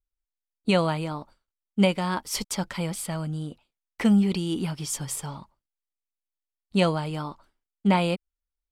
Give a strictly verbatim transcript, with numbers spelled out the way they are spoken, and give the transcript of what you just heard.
여호와여, 내가 수척하였사오니 긍휼히 여기소서. 여호와여, 나의